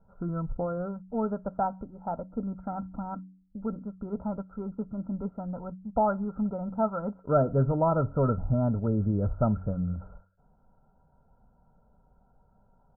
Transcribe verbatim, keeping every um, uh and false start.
for your employer. Or that the fact that you had a kidney transplant wouldn't just be the kind of pre-existing condition that would bar you from getting coverage. Right, there's a lot of sort of hand-wavy assumptions.